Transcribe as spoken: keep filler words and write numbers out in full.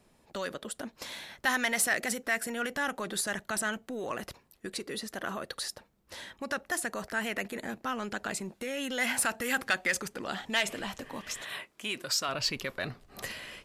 toivotusta. Tähän mennessä käsittääkseni oli tarkoitus saada kasaan puolet yksityisestä rahoituksesta. Mutta tässä kohtaa heitänkin pallon takaisin teille. Saatte jatkaa keskustelua näistä lähtökohdista. Kiitos Saara Sikiöpen.